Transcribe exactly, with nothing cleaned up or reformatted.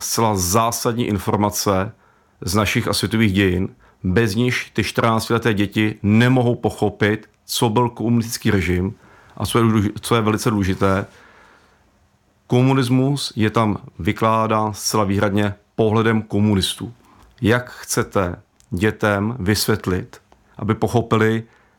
zcela zásadní informace z našich a světových dějin, bez níž ty čtrnáctileté děti nemohou pochopit, co byl komunistický režim a co je, co je velice důležité. Komunismus je tam vykládán zcela výhradně pohledem komunistů. Jak chcete dětem vysvětlit, aby pochopili,